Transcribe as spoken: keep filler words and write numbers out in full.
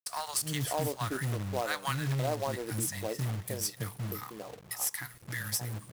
all those keep all those keep fluttering. I wanted it to be quite because, you know, um, it's kind of embarrassing